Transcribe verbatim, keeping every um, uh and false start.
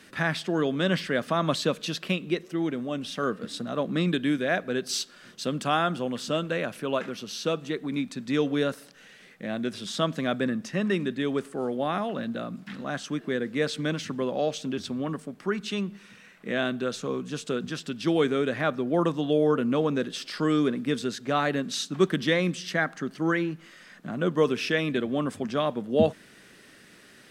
pastoral ministry, I find myself just can't get through it in one service. And I don't mean to do that, but it's sometimes on a Sunday, I feel like there's a subject we need to deal with. And this is something I've been intending to deal with for a while. And um, last week we had a guest minister, Brother Austin, did some wonderful preaching. And uh, so just a, just a joy, though, to have the Word of the Lord and knowing that it's true and it gives us guidance. The book of James, chapter three. Now, I know Brother Shane did a wonderful job of walking